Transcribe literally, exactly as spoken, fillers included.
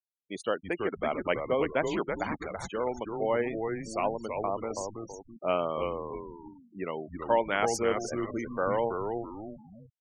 You start you thinking start about thinking it, like, about it. like that's your backups. Gerald McCoy, McCoy Solomon, Solomon Thomas, Thomas uh, uh, you know, Carl Nassib, Lee Farrell.